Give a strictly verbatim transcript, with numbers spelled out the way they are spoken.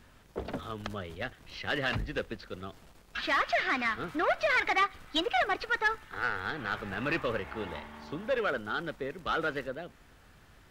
అమ్మయ్యా, షాజహాన్ నుంచి తప్పించుకున్నాం. షాజహానా? నూర్జహాన్ కదా, ఎందుకలా మర్చిపోతావు? నాకు మెమరీ పవర్ ఎక్కువలే. సుందరి వాళ్ళ నాన్న పేరు బాలరాజే కదా.